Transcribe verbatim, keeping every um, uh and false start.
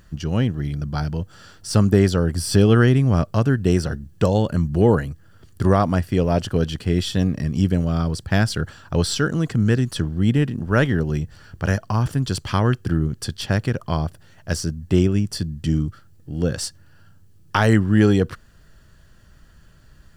enjoying reading the Bible. Some days are exhilarating, while other days are dull and boring. Throughout my theological education, and even while I was pastor, I was certainly committed to read it regularly, but I often just powered through to check it off as a daily to-do list. I really appreciate